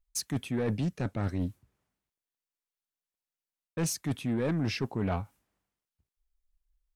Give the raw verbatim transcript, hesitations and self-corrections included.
Est-ce que tu habites à Paris? Est-ce que tu aimes le chocolat?